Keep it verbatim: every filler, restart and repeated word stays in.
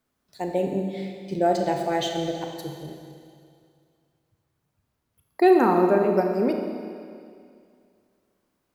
dran denken, die Leute da vorher schon mit abzuholen. Genau, dann übernehme ich